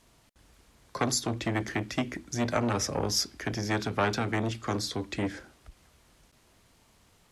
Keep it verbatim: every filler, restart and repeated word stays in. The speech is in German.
Konstruktive Kritik sieht anders aus, kritisierte Walter wenig konstruktiv.